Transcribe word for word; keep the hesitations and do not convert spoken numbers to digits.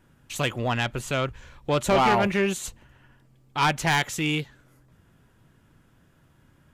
Just like one episode. Well, Tokyo wow. Adventures, Odd Taxi,